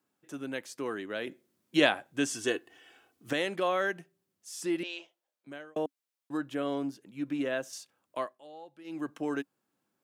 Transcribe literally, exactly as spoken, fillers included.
To the next story, right? Yeah, this is it. Vanguard, Citi, Merrill, Edward Jones, and U B S are all being reported